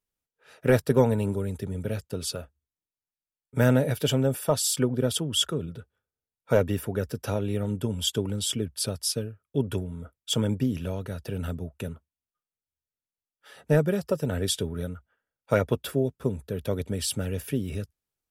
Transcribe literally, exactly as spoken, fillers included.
Rättegången ingår inte i min berättelse. Men eftersom den fastslog deras oskuld har jag bifogat detaljer om domstolens slutsatser och dom som en bilaga till den här boken. När jag berättat den här historien har jag på två punkter tagit mig smärre frihet